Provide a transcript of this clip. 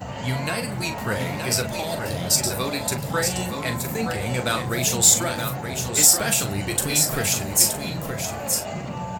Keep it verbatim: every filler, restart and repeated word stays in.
United We Pray is a podcast devoted to praying and thinking about racial strife, especially between Christians.